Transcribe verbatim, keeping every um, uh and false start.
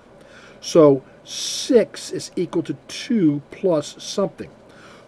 So six is equal to two plus something.